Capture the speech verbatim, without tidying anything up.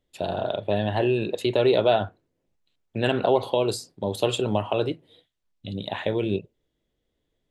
ف- فاهم؟ هل في طريقة بقى ان انا من الاول خالص ما اوصلش للمرحلة دي؟ يعني احاول.